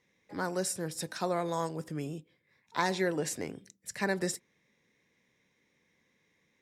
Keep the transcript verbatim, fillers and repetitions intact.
my listeners to color along with me as you're listening. It's kind of this